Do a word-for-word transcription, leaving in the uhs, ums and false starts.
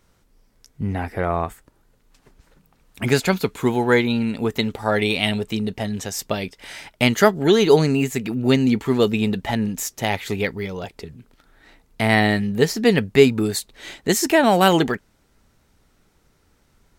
Knock it off. Because Trump's approval rating within party and with the independents has spiked. And Trump really only needs to win the approval of the independents to actually get reelected. And this has been a big boost. This has gotten a lot of liber-